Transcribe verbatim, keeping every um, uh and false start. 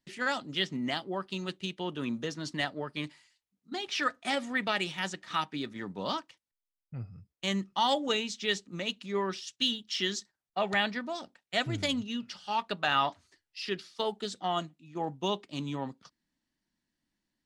If you're out and just networking with people, doing business networking, make sure everybody has a copy of your book. Mm-hmm. And always just make your speeches around your book. Everything mm-hmm. you talk about should focus on your book and your